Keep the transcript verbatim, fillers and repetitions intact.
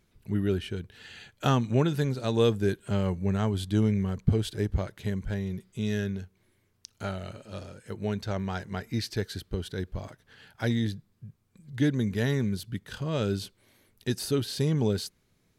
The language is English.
We really should. Um, one of the things I love that uh, when I was doing my post-A P O C campaign in uh, uh, at one time my my East Texas post-A P O C, I used Goodman Games because it's so seamless.